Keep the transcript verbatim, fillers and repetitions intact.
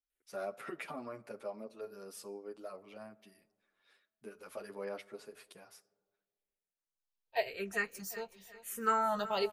Ça peut quand même te permettre là, de sauver de l'argent puis de, de faire des voyages plus efficaces. Euh, Exact, c'est ça. Sinon, on a parlé